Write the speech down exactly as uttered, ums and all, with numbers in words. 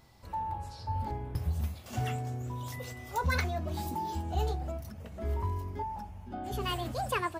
Huwag mo na niyo po. Hindi siya na rin. Hindi siya na po.